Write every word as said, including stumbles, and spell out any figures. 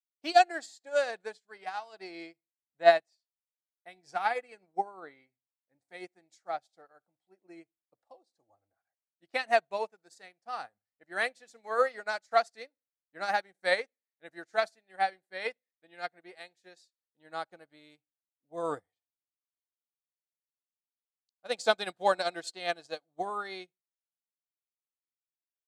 He understood this reality that anxiety and worry and faith and trust are, are completely opposed to one another. You can't have both at the same time. If you're anxious and worry, you're not trusting, you're not having faith. And if you're trusting and you're having faith, then you're not going to be anxious and you're not going to be worried. I think something important to understand is that worry